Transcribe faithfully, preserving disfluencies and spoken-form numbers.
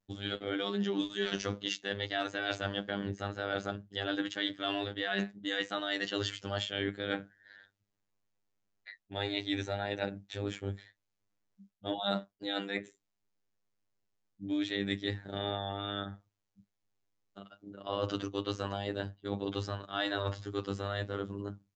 Uzuyor. Öyle olunca uzuyor çok işte. Mekanı seversem yapıyorum. İnsan seversem. Genelde bir çay ikram oluyor. Bir ay, bir ay sanayide çalışmıştım aşağı yukarı. Manyak iyiydi sanayide çalışmak. Ama Yandex bu şeydeki aa, Atatürk Otosanayi'de. Yok Otosan aynen Atatürk Otosanayi tarafında.